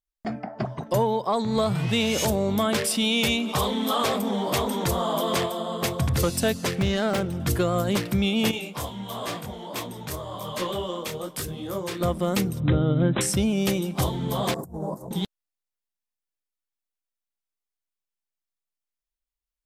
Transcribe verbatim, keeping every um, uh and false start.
Oh Allah the Almighty, Allahu Allah, protect me and guide me, Allahu Allah, to your love and mercy, Allahu Allah.